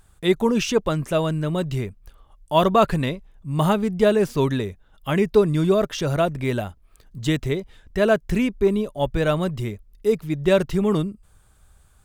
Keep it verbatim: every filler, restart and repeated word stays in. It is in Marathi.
एकोणीसशे पंचावन्न मध्ये ऑर्बाखने महाविद्यालय सोडले आणि तो न्यूयॉर्क शहरात गेला, जेथे त्याला थ्री पेनी ऑपेरामध्ये एक विद्यार्थी म्हणून.